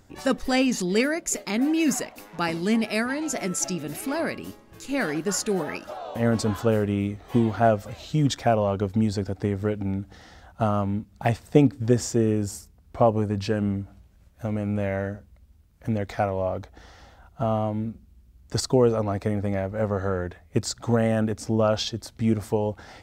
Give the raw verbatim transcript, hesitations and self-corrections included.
The play's lyrics and music by Lynn Ahrens and Stephen Flaherty carry the story. Ahrens and Flaherty, who have a huge catalog of music that they've written, um, I think this is probably the gem um, in their in their catalog. Um, the score is unlike anything I've ever heard. It's grand, it's lush, it's beautiful.